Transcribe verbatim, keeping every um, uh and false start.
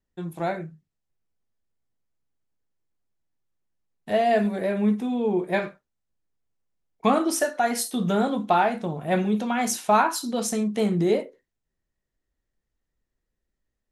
Temporário. É, é muito. É, quando você está estudando Python, é muito mais fácil de você entender.